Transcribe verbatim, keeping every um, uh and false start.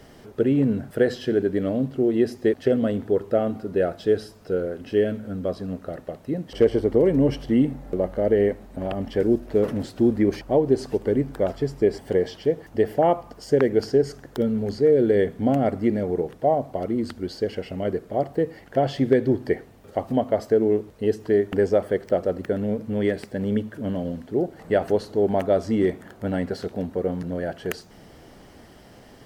Prin frescele de dinăuntru este cel mai important de acest gen în bazinul carpatin. Cercetătorii noștri la care am cerut un studiu au descoperit că aceste fresce de fapt se regăsesc în muzeele mari din Europa, Paris, Bruxelles și așa mai departe, ca și vedute. Acum castelul este dezafectat, adică nu, nu este nimic înăuntru. Ea a fost o magazie înainte să cumpărăm noi acest